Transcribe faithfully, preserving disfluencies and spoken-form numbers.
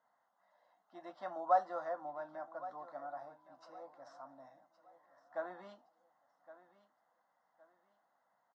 कि देखिए मोबाइल जो है, मोबाइल में आपका दो कैमरा है, पीछे है क्या सामने है। कभी भी कभी भी